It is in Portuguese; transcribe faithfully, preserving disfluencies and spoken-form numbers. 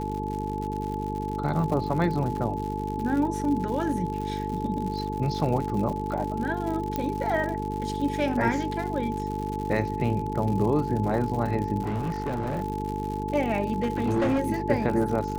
Caramba, só mais um então. Não, são doze. Não são oito não, cara? Não, quem dera. Acho que enfermagem que é oito. É, tem então doze mais uma residência, né? É, aí depende da residência. Especialização.